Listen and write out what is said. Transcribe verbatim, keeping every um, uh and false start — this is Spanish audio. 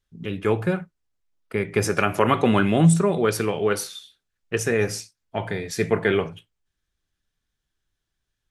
el Joker, que, que se transforma como el monstruo, o ese lo, o es, ese es, ok, sí, porque lo,